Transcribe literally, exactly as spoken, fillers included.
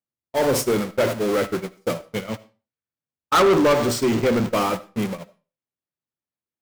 almost an impeccable record himself, you know. I would love to see him and Bob team up.